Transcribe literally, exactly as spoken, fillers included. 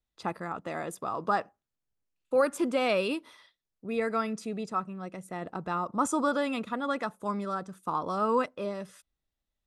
check her out there as well. But for today, we are going to be talking, like I said, about muscle building and kind of like a formula to follow if